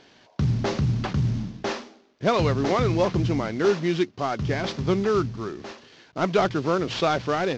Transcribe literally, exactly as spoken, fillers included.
Hello, everyone, and welcome to my Nerd Music Podcast, The Nerd Groove. I'm Doctor Vern of Sci Friday,